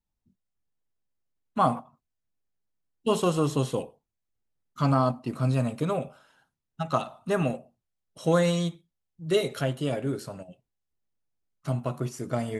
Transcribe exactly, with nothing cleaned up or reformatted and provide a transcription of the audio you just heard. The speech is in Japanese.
まあ、そうそうそうそうそう、かなっていう感じじゃないけど、なんか、でも、ホエイで書いてある、その、タンパク質、含有